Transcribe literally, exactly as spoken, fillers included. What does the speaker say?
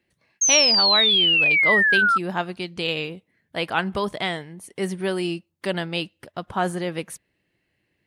hey, how are you? Like, oh, thank you. Have a good day. Like on both ends is really going to make a positive experience.